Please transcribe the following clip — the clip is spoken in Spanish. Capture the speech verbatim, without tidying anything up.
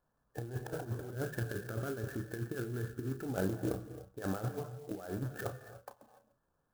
En esta aventura se aceptaba la existencia de un espíritu maligno llamado Hualicho.